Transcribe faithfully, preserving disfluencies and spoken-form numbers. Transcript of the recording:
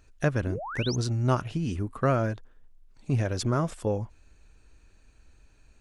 evident that it was not he who cried. He had his mouth full.